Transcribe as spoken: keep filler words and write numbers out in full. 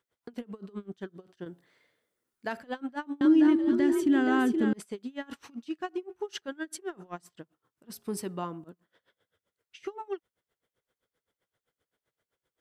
întrebă domnul cel bătrân. Dacă l-am dat mâine cu deasila la altă meserie, ar fugi ca din pușcă înălțimea voastră, răspunse Bumble. Și omul